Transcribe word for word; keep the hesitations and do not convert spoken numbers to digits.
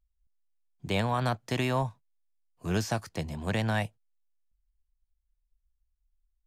電話鳴ってるよ。うるさくて眠れない。